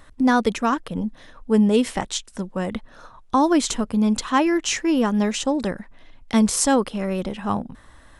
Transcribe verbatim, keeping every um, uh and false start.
Now the Draken, when they fetched the wood, always took an entire tree on their shoulder, and so carried it home.